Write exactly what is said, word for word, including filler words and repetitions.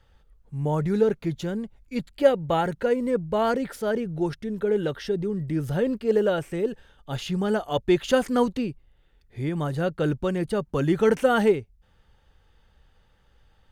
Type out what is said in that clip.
Modular kitchen इतक्या बारकाईने बारीकसारीक गोष्टींकडे लक्ष देऊन डिझाइन केलेलं असेल अशी मला अपेक्षाच नव्हती. हे माझ्या कल्पनेच्या पलीकडचं आहे!